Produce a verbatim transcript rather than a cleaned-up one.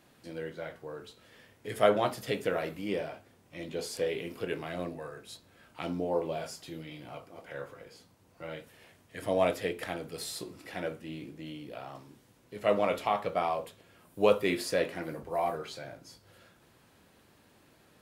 in their exact words. If I want to take their idea and just say, and put it in my own words, I'm more or less doing a, a paraphrase, right? If I want to take kind of the, kind of the, the um, if I want to talk about what they've said kind of in a broader sense,